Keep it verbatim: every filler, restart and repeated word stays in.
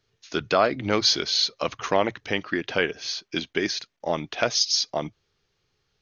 The diagnosis of chronic pancreatitis is based on tests on